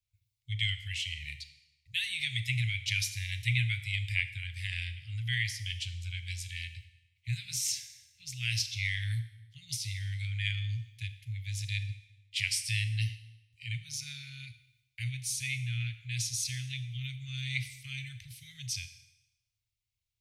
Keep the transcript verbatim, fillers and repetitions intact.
We do appreciate it. Now you got me thinking about Justin and thinking about the impact that I've had on the various dimensions that I visited. You know, that was, that was last year, almost a year ago now, that we visited Justin. And it was, uh, I would say, not necessarily one of my finer performances.